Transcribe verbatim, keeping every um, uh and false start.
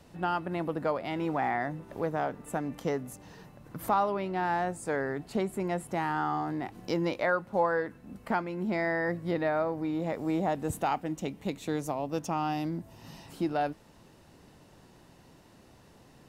Not been able to go anywhere without some kids following us or chasing us down. In the airport coming here, you know, we, ha we had to stop and take pictures all the time. He loved